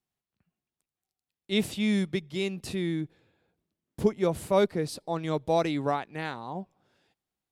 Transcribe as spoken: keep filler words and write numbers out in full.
if you begin to put your focus on your body right now,